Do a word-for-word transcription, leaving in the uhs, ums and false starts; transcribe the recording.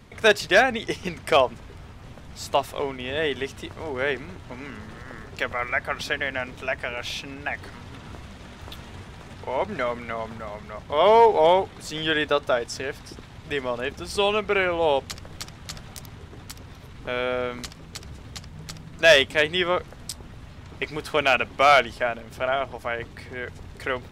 Kijk dat je daar niet in kan. Stafonie, hé, hey, ligt die... Oh, hé. Hey. Mm, ik heb wel lekker zin in een lekkere snack. Oh, nom, nom, nom, nom. Oh, oh. Zien jullie dat tijdschrift? Die man heeft een zonnebril op. Um, nee, ik krijg niet wel... Ik moet gewoon naar de balie gaan en vragen of ik uh, kroon